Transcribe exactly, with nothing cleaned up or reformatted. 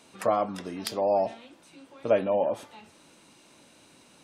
problem with these at all that I know of.